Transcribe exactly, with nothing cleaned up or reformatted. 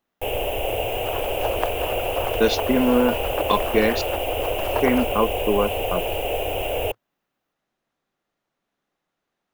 The stream of gas came out towards us.